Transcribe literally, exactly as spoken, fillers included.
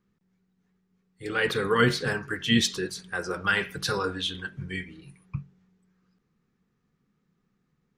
He later wrote and produced it as a made-for-television movie.